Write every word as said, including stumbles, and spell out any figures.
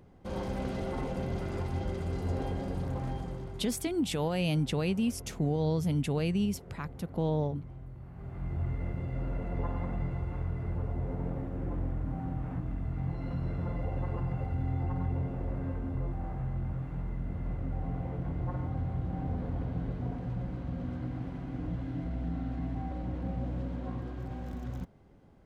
Just enjoy, enjoy these tools, enjoy these practical